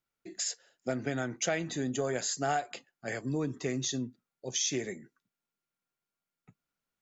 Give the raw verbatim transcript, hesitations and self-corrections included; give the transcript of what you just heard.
than when I'm trying to enjoy a snack I have no intention of sharing.